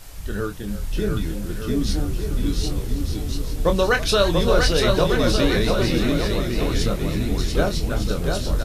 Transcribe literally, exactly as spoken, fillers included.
Continued recusal from the Rexel U S A W B A